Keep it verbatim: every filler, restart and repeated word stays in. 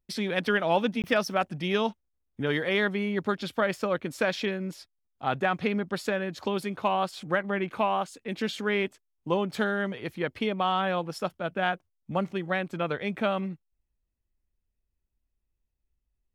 So you enter in all the details about the deal, you know, your A R V, your purchase price, seller concessions, uh, down payment percentage, closing costs, rent ready costs, interest rate, loan term, if you have P M I, all the stuff about that, monthly rent and other income.